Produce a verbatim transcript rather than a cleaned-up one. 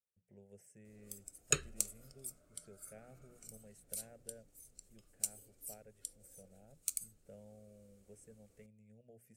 Você está dirigindo o seu carro numa estrada e o carro para de funcionar, então você não tem nenhuma oficina